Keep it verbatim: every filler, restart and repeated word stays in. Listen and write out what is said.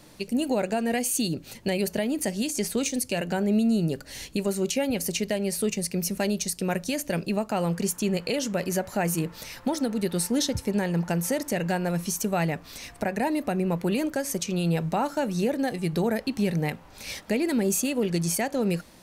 И книгу «Органы России». На ее страницах есть и сочинский орган-именинник. Его звучание в сочетании с Сочинским симфоническим оркестром и вокалом Кристины Эшба из Абхазии можно будет услышать в финальном концерте органного фестиваля. В программе помимо Пуленко сочинения Баха, Вьерна, Видора и Пирне. Галина Моисеева, Ольга Десятова, Михаил